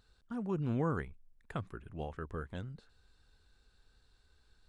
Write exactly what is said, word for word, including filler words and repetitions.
"I wouldn't worry," comforted Walter Perkins.